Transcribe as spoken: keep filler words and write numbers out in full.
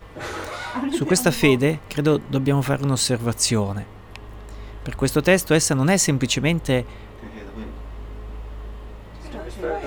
Su questa fede credo dobbiamo fare un'osservazione. Per questo testo essa non è semplicemente